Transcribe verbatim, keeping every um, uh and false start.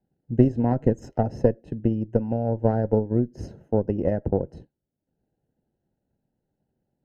These markets are said to be the more viable routes for the airport.